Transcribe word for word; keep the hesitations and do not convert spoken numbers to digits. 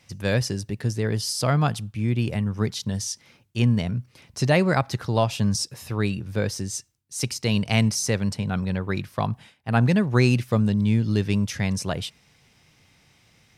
verses because there is so much beauty and richness in them. Today we're up to Colossians three, verses sixteen and seventeen I'm going to read from, and I'm going to read from the New Living Translation.